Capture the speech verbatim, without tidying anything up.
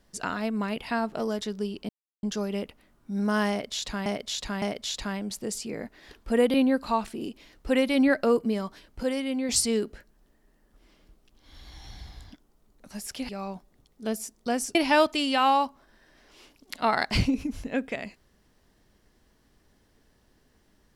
I might have allegedly enjoyed it much time, much time, much times this year. Put it in your coffee. Put it in your oatmeal. Put it in your soup. Let's get y'all. Let's let's get healthy, y'all. All right. Okay.